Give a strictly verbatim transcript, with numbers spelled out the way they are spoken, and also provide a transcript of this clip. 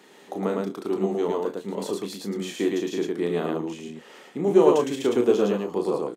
dokumenty, które mówią o takim osobistym świecie cierpienia ludzi. I mówią oczywiście o wydarzeniach obozowych.